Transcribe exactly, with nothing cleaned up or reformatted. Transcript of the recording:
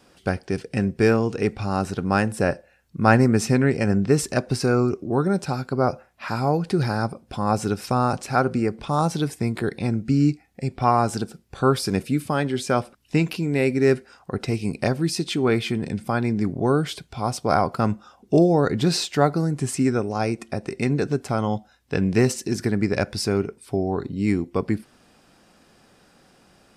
perspective and build a positive mindset. My name is Henry, and in this episode, we're going to talk about how to have positive thoughts, how to be a positive thinker and be a positive person. If you find yourself thinking negative or taking every situation and finding the worst possible outcome, or just struggling to see the light at the end of the tunnel, then this is going to be the episode for you. But before